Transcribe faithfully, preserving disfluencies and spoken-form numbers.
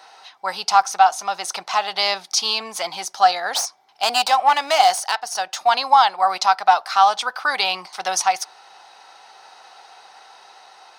where he talks about some of his competitive teams and his players. And you don't want to miss episode twenty-one, where we talk about college recruiting for those high school